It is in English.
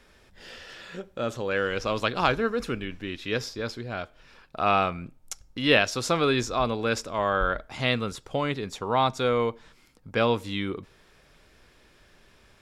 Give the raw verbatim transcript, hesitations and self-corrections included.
That's hilarious. I was like, oh, I've never been to a nude beach. Yes, yes, we have. Um, yeah, so some of these on the list are Hanlan's Point in Toronto, Bellevue.